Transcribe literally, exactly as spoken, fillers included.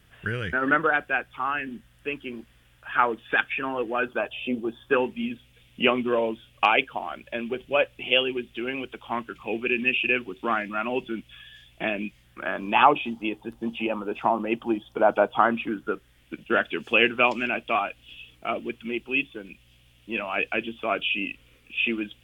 Really? And I remember at that time thinking how exceptional it was that she was still these young girls' icon. And with what Haley was doing with the Conquer COVID initiative with Ryan Reynolds, and and and now she's the assistant G M of the Toronto Maple Leafs, but at that time she was the, the director of player development, I thought, uh, with the Maple Leafs. And, you know, I, I just thought she she was